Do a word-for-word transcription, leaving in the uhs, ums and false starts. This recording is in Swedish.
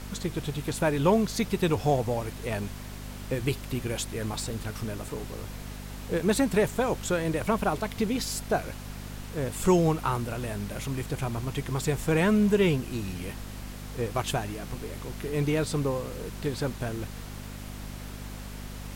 Jag tycker, jag tycker Sverige långsiktigt ändå har varit en eh, viktig röst i en massa internationella frågor. Eh, men sen träffar jag också en del, framförallt aktivister eh, från andra länder som lyfter fram att man tycker man ser en förändring i eh, vart Sverige är på väg. Och en del som då till exempel